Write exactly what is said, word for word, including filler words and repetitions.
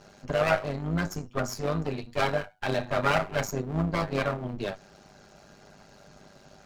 entraba en una situación delicada al acabar la Segunda Guerra Mundial.